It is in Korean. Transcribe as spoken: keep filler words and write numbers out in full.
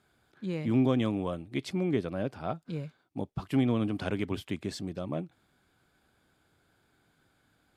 예. 윤건영 의원, 이게 친문계잖아요, 다. 예. 뭐 박주민 의원은 좀 다르게 볼 수도 있겠습니다만